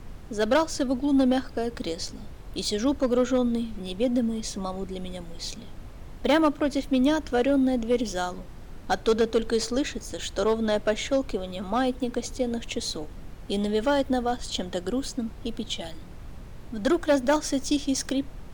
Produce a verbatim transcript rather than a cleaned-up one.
Забрался в углу на мягкое кресло и сижу погруженный в неведомые самому для меня мысли. Прямо против меня отворенная дверь в залу. Оттуда только и слышится, что ровное пощелкивание маятника стенных часов и навевает на вас чем-то грустным и печальным. Вдруг раздался тихий скрип